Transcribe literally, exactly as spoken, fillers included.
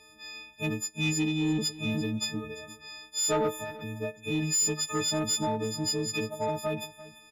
eighty-six percent small businesses disqualified.